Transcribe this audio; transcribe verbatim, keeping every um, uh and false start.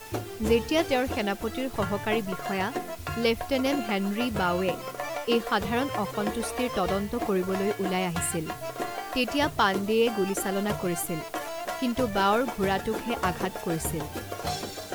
যেতিয়া তেওঁৰ সেনাপতিৰ সহকাৰী বিষয়া লেফটেনেণ্ট হেনৰী বাউৱে এই সাধাৰণ অসন্তুষ্টিৰ তদন্ত কৰিবলৈ ওলাই আহিছিল, তেতিয়া পাণ্ডেয়ে গুলীচালনা কৰিছিল, কিন্তু বাউৰ ঘোঁৰাটোকহে আঘাত কৰিছিল।